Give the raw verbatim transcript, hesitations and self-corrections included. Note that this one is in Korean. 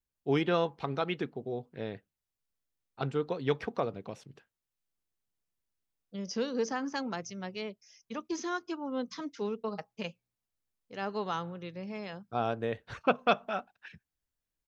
오히려 반감이 들 거고, 예. 안 좋을 거 역효과가 날 것 같습니다. 예, 저는 그래서 항상 마지막에 이렇게 생각해 보면 참 좋을 것 같아. 라고 마무리를 해요. 아, 네.